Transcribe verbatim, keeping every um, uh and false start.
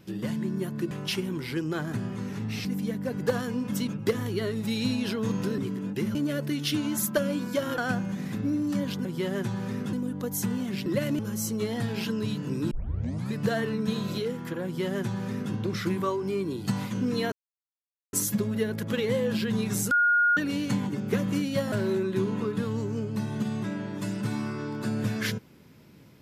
Для меня ты чем жена? Счастлив я, когда тебя я вижу, да нигде меня ты чистая, нежная, ты мой подснежный, для меня снежные дни и дальние края души волнений не остудят прежних зрителей, как и я люблю.